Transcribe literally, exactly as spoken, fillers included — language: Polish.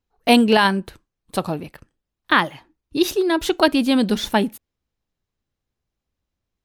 England, cokolwiek. Ale jeśli na przykład jedziemy do Szwajcarii,